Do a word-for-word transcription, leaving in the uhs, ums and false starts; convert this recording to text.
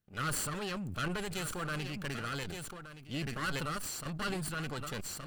నా సమయం దండగ చేసుకోవడానికి ఇక్కడికి రాలేదు. ఈ పాత్ర సంపాదించడానికి వచ్చాను.